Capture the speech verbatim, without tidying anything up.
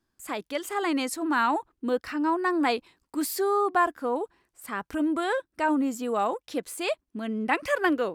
Cycle सालायनाय समाव मोखांआव नांनाय गुसु बारखौ साफ्रोमबो गावनि जिउआव खेबसे मोनदांथारनांगौ।